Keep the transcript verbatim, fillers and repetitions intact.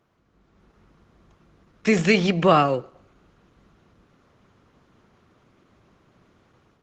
ты заебал